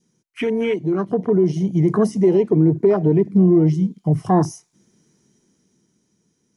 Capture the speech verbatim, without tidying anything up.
Pionnier de l'anthropologie, il est considéré comme le père de l'ethnologie en France.